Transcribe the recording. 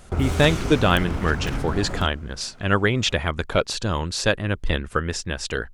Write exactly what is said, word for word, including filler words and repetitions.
He thanked the diamond merchant for his kindness and arranged to have the cut stone set in a pin for Miss Nestor.